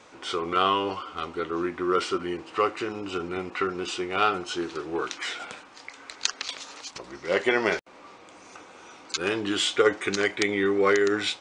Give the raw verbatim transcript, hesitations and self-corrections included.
So now I'm going to read the rest of the instructions and then turn this thing on and see if it works. I'll be back in a minute. Then just start connecting your wires